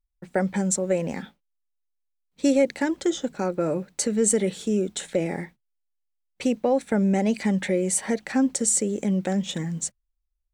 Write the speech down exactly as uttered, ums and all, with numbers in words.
from Pennsylvania. He had come to Chicago to visit a huge fair. People from many countries had come to see inventions,